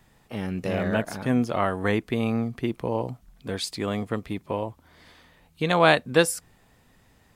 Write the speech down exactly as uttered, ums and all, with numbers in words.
And they're, yeah, Mexicans um, are raping people. They're stealing from people. You know what? This